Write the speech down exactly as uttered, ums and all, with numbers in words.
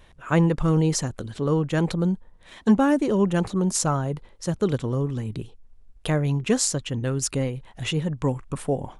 Behind the pony sat the little old gentleman, and by the old gentleman's side sat the little old lady, carrying just such a nosegay as she had brought before.